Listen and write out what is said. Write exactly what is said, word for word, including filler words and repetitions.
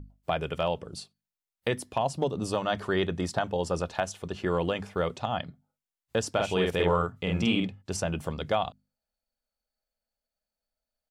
by the developers. It's possible that the Zonai created these temples as a test for the hero Link throughout time, especially if they were, indeed, descended from the god.